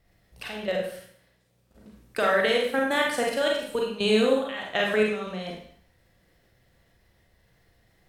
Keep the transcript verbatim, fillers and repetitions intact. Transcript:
kind of guarded from that, because I feel like if we knew at every moment